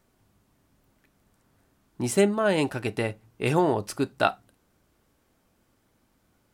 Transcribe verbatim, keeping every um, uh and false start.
にせんまんえんかけて絵本を作った。